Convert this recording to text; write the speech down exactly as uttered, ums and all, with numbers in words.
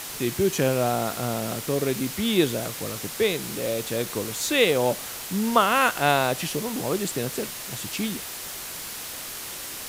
Di più c'è la uh, torre di Pisa, quella che pende, c'è il Colosseo, ma uh, ci sono nuove destinazioni, la Sicilia.